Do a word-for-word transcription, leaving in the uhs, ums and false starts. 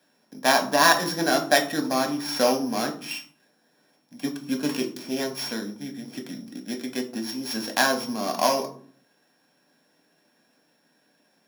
That that is going to affect your body so much. You, you could get cancer, you, you, you, you, you could get diseases, asthma, all...